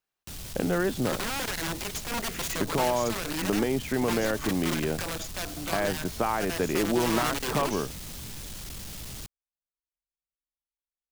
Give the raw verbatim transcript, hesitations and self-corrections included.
And there is none. Because the mainstream American media has decided that it will not cover